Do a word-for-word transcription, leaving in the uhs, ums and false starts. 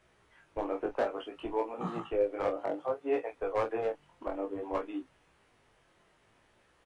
مناسب‌تر باشه که با اینی که راه حل‌های انتقال منابع مالی